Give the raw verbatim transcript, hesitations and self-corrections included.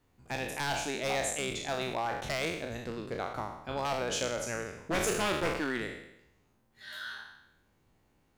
and it's Ashley, A S H L E Y K, and then DeLuca dot com. And we'll have it in the show notes and everything. What's the comic book you're reading?